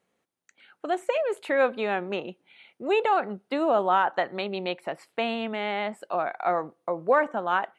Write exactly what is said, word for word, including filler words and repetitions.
Well, the same is true of you and me. We don't do a lot that maybe makes us famous or, or, or worth a lot